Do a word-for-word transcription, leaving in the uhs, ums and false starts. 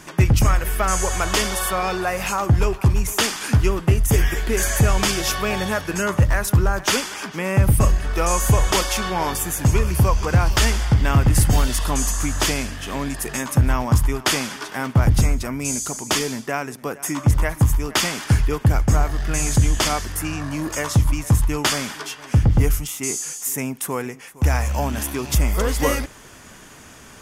They trying to find what my limits are, like how low can he sink? Yo, they take the piss, tell me it's rain, and have the nerve to ask will I drink? Man, fuck the dog, fuck what you want, since it really fuck what I think. Now this one has come to pre-change, only to enter now I still change. And by change I mean a couple billion dollars, but to these cats it still change. They'll cop private planes, new property, new S U Vs and still range. Different shit, same toilet, guy on I still change. First day